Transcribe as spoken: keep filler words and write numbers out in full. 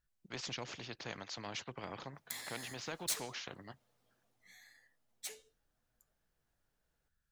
wissenschaftliche Themen zum Beispiel brauchen. Könnte ich mir sehr gut vorstellen. Ne?